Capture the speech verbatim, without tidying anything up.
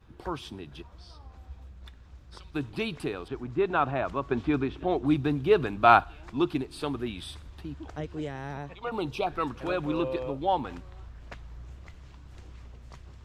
personages. Some of the details that we did not have up until this point, we've been given by looking at some of these people. You remember in chapter number twelve, we looked at the woman